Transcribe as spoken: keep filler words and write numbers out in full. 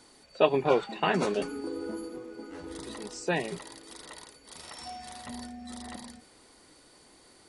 Self-imposed time limit. It's insane.